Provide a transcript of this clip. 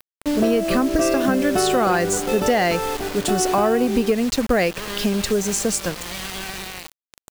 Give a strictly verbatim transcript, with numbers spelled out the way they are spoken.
When he had compassed a hundred strides, the day, which was already beginning to break, came to his assistance.